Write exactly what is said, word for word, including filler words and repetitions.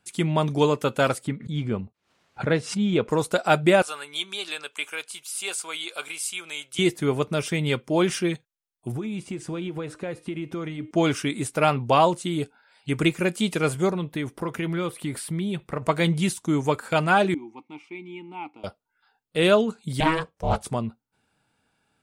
монголо-татарским игом. Россия просто обязана немедленно прекратить все свои агрессивные действия в отношении Польши, вывести свои войска с территории Польши и стран Балтии и прекратить развернутые в прокремлевских СМИ пропагандистскую вакханалию в отношении НАТО. Л. Я. Пацман.